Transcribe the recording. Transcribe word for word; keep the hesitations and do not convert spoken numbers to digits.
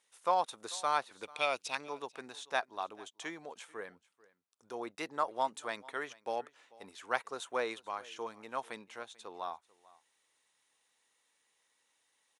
thought of the sight of the pair tangled up in the step-ladder was too much for him, though he did not want to encourage Bob in his reckless ways by showing enough interest to laugh.